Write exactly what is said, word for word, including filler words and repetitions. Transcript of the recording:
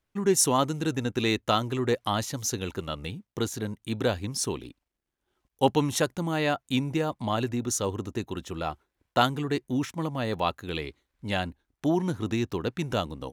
ങ്ങളുടെ സ്വാതന്ത്ര്യദിനത്തിലെ താങ്കളുടെ ആശംസകൾക്ക് നന്ദി പ്രസിഡന്റ് ഇബ്രാഹിം സോലി. ഒപ്പം ശക്തമായ ഇന്ത്യ മാലദ്വീപ് സൗഹൃദത്തെക്കുറിച്ചുള്ള താങ്കളുടെ ഊഷ്മളമായ വാക്കുകളെ ഞാൻ പൂർണ്ണഹൃദയത്തോടെ പിന്താങ്ങുന്നു.